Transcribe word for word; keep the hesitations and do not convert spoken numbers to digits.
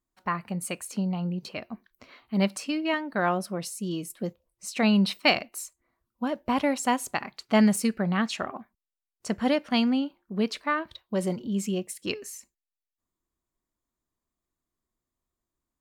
back in sixteen ninety-two. And if two young girls were seized with strange fits, what better suspect than the supernatural? To put it plainly, witchcraft was an easy excuse.